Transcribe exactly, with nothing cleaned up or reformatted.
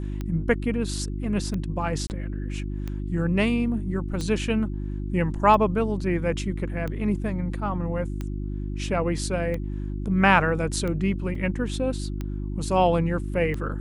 ubiquitous innocent bystanders. Your name, your position, the improbability that you could have anything in common with, shall we say, the matter that so deeply interests us, was all in your favor.